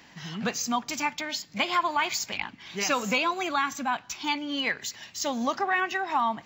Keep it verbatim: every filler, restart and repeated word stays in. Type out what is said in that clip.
Mm-hmm. But smoke detectors, they have a lifespan. Yes. So they only last about ten years. So look around your home.